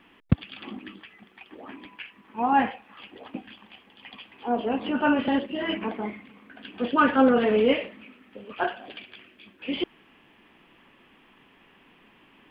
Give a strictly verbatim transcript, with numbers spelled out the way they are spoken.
Ouais. Ah, bien sûr, pas me s'inspirer. Attends. Franchement, le temps de me réveiller. Hop.